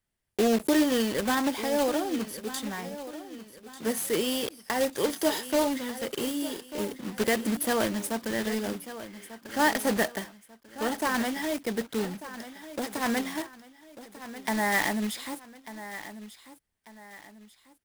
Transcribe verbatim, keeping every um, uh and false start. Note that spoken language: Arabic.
وكل بعمل حاجة وراها ما بتثبتش معايا، بس ايه قاعدة تقول تحفة ومش عارفة ايه، بجد بتسوق لنفسها بطريقة غريبة اوي. فصدقتها ورحت اعملها، كانت بالثوم، رحت اعملها. انا انا مش حاسة انا انا مش حاسة انا انا مش حاسة